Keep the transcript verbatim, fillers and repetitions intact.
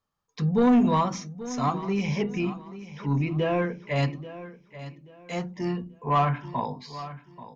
The boy was suddenly happy to be there at, at the warehouse.